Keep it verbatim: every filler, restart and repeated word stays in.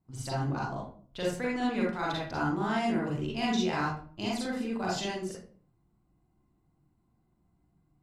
was done well. Just bring them your project online or with the Angie app, answer a few questions,